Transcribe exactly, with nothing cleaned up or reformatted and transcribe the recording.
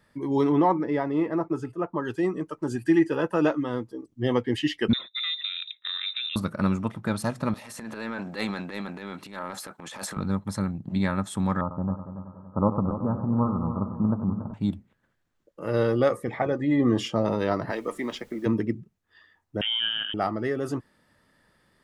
ونقعد يعني ايه، انا اتنزلت لك مرتين انت اتنزلت لي ثلاثه، لا ما هي ما تمشيش كده. قصدك انا مش بطلب كده، بس عارف لما تحس ان انت دايما دايما دايما دايما بتيجي على نفسك ومش حاسس اللي قدامك مثلا بيجي على نفسه مره عشانك، فلو طب بس عشان مره لو طلبت منك المستحيل. آه لا، في الحاله دي مش ه... يعني هيبقى في مشاكل جامده جدا. العمليه لازم